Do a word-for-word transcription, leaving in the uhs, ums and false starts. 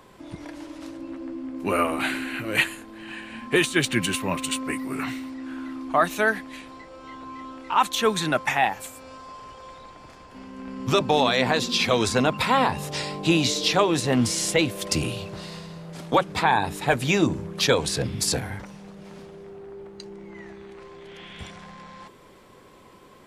Well, his sister just wants to speak with him. Arthur, I've chosen a path. The boy has chosen a path. He's chosen safety. What path have you chosen, sir?